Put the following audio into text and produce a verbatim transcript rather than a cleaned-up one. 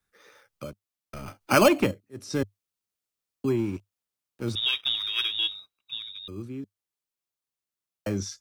But uh, I like it. It's a really, it was a movie. As